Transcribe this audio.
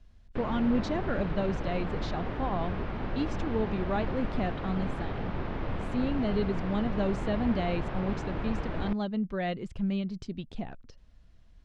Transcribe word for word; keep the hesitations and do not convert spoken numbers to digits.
For on whichever of those days it shall fall, Easter will be rightly kept on the same, seeing that it is one of those seven days on which the Feast of Unleavened Bread is commanded to be kept.